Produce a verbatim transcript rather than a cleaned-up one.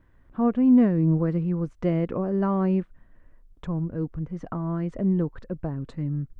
Hardly knowing whether he was dead or alive, Tom opened his eyes and looked about him.